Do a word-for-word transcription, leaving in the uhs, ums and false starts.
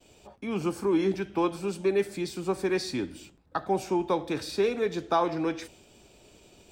e usufruir de todos os benefícios oferecidos. A consulta ao terceiro edital de notificação